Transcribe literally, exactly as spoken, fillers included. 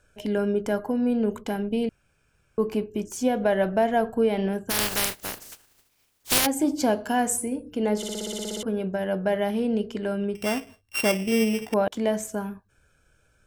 kilomita kumi nukta mbili ukipitia barabara kuu ya Northern Bypass. Kiasi cha kasi kinachochukuliwa kwenye barabara hii ni kilomita sabini kwa kila saa.